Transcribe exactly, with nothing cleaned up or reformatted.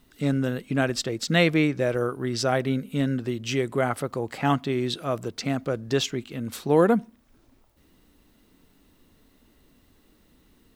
in the United States Navy that are residing in the geographical counties of the Tampa District in Florida.